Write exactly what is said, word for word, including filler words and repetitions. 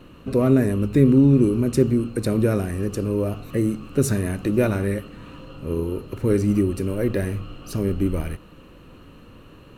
သွားလိုက်ရင်မသိဘူးလို့မှတ်ချက်ပြုအကြောင်းကြားလာရင်လည်းကျွန်တော်ကအဲ့သက်ဆိုင်ရာတင်ပြလာတဲ့ဟိုအဖွဲ့အစည်းတွေကိုကျွန်တော်အဲ့တိုင်းဆောင်ရွက်ပေးပါတယ်